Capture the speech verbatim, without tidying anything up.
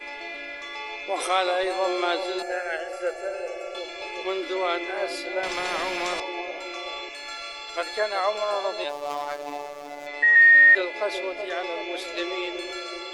وقال أيضا ما زلنا أعزة منذ أن أسلم عمر. قد كان عمر رضي الله عنه القسوة على المسلمين